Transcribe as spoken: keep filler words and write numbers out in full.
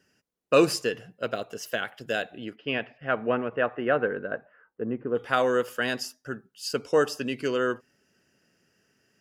boasted about this fact that you can't have one without the other, that the nuclear power of France per- supports the nuclear